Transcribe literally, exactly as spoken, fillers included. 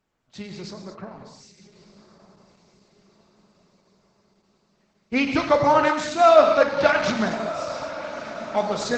Jesus on the cross. He took upon himself the judgment of the sinner.